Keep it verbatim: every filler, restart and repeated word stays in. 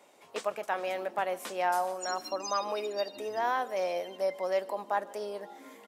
y porque también me parecía una forma muy divertida de, de poder compartir